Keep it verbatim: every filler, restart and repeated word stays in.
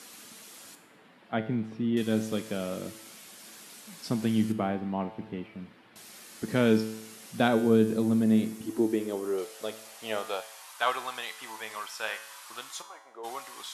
I can see it as like a something you could buy as a modification, because that would eliminate people being able to, like, you know, the that would eliminate people being able to say, well, then somebody can go into a